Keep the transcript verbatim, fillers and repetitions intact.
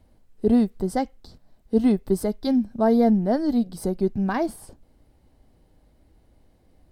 Rupesekk. Rupesekken var gjerne en ryggsekk uten meis.